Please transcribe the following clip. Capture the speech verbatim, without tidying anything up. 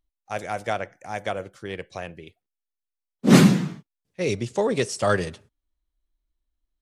I've, I've got to, I've got to create a plan B. Hey, before we get started,